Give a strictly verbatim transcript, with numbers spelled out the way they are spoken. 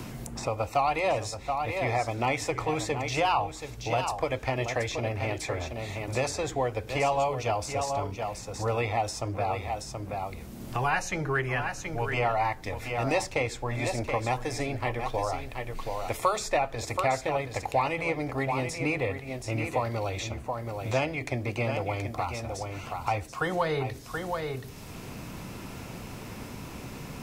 So the thought is, so the thought if is, you have a nice occlusive nice gel, occlusive gel, let's put a penetration put a enhancer penetration in. Enhancer this is where the P L O, gel, P L O system gel system really has some value. Really has some value. The last ingredient, the last ingredient will be our active. Be our in this active. case, we're in using case, promethazine hydrochloride. hydrochloride. The first step is the to calculate the quantity of ingredients needed in your formulation. formulation. Then you can begin, then the, weighing can begin the weighing process. I've pre-weighed pre-weighed